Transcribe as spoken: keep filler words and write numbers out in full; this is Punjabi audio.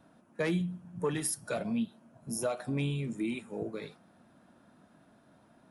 ਕਈ ਪੁਲਿਸ ਕਰਮੀ ਜ਼ਖ਼ਮੀ ਵੀ ਹੋ ਗਏ